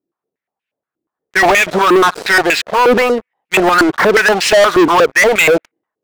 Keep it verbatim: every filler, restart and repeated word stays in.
Their webs will not serve as clothing. Men will uncover themselves with what they make.